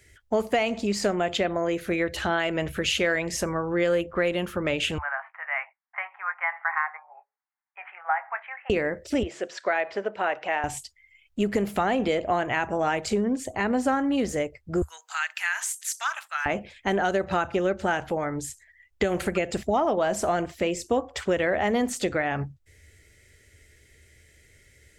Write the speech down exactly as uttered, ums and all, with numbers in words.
Well, thank you so much, Emily, for your time and for sharing some really great information with us today. Thank you again for having me. If you like what you hear, please subscribe to the podcast. You can find it on Apple iTunes, Amazon Music, Google Podcasts, Spotify, and other popular platforms. Don't forget to follow us on Facebook, Twitter, and Instagram.